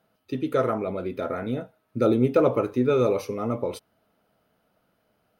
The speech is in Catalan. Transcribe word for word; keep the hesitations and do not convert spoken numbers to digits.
Típica rambla mediterrània, delimita la partida de la Solana pel centre.